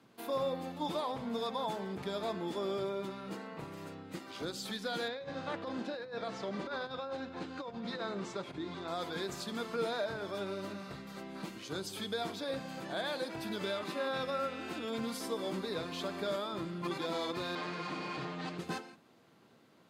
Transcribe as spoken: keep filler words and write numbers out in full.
Pour rendre mon cœur amoureux, je suis allé raconter à son père combien sa fille avait su me plaire. Je suis berger, elle est une bergère, nous saurons bien chacun nous garder.